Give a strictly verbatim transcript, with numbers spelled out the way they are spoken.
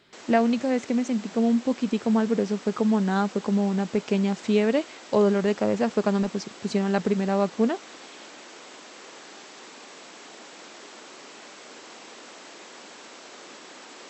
La única vez que me sentí como un poquitico mal, pero eso fue como nada, fue como una pequeña fiebre o dolor de cabeza, fue cuando me pusi- pusieron la primera vacuna.